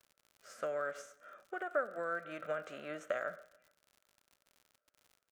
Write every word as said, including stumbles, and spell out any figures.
source, whatever word you'd want to use there.